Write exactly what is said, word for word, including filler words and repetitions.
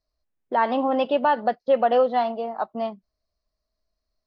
Planning होने के बाद बच्चे बड़े हो जाएंगे अपने।